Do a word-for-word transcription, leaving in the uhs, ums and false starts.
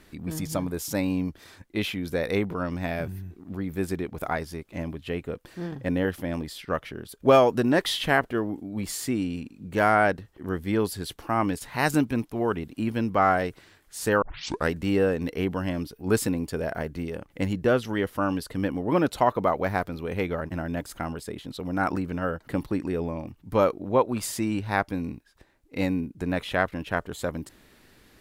We mm-hmm. see some of the same issues that Abraham have mm-hmm. revisited with Isaac and with Jacob mm. and their family structures. Well, the next chapter we see God reveals his promise hasn't been thwarted even by Sarah's idea and Abraham's listening to that idea. And he does reaffirm his commitment. We're going to talk about what happens with Hagar in our next conversation, so we're not leaving her completely alone. But what we see happen in the next chapter, in chapter seventeen,